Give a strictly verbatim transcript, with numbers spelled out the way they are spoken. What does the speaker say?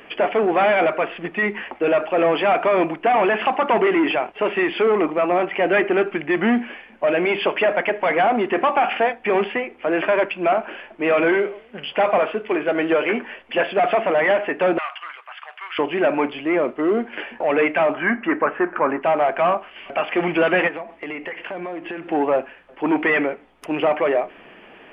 Tout à fait ouvert à la possibilité de la prolonger encore un bout de temps. On ne laissera pas tomber les gens. Ça, c'est sûr. Le gouvernement du Canada était là depuis le début. On a mis sur pied un paquet de programmes. Il n'était pas parfait, puis on le sait. Il fallait le faire rapidement. Mais on a eu du temps par la suite pour les améliorer. Puis la subvention salariale, c'est un d'entre eux. Là, parce qu'on peut aujourd'hui la moduler un peu. On l'a étendue, puis il est possible qu'on l'étende encore. Parce que vous avez raison. Elle est extrêmement utile pour, pour nos P M E, pour nos employeurs.